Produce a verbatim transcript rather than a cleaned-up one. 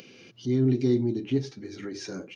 He only gave me the gist of his research.